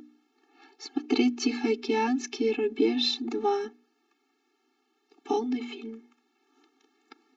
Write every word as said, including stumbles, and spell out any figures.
Смотреть Тихоокеанский рубеж два. Полный фильм.